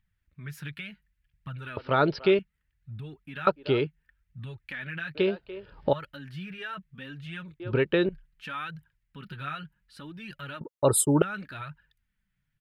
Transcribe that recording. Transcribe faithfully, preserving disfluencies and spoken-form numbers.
मिस्र के पंद्रह, फ्रांस के दो, इराक के दो, कनाडा के और अल्जीरिया, बेल्जियम, ब्रिटेन, चाद, पुर्तगाल, सऊदी अरब और सूडान का